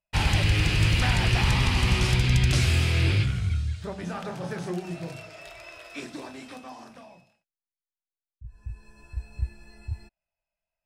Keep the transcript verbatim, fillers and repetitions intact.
Improvvisato possesso unico, il tuo amico morto.